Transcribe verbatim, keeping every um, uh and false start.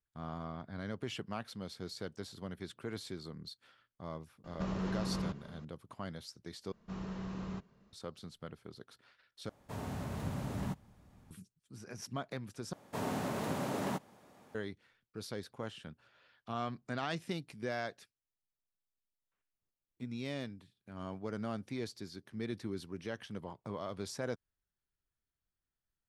Uh, and I know Bishop Maximus has said this is one of his criticisms of, uh, of Augustine and of Aquinas, that they still substance metaphysics. So it's my emphasis. Very precise question. Um, and I think that in the end, uh, what a non-theist is committed to is rejection of a, of a set of